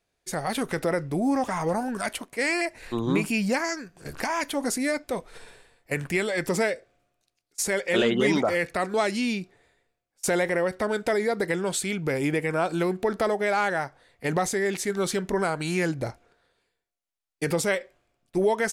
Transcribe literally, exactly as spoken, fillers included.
Dice, gacho, es que tú eres duro, cabrón, gacho, ¿qué? Uh-huh. Nicky Jam, gacho, ¿qué sí esto? Entiende, entonces, se, él, él, estando allí, se le creó esta mentalidad de que él no sirve y de que nada, no importa lo que él haga, él va a seguir siendo siempre una mierda. Y entonces, tuvo que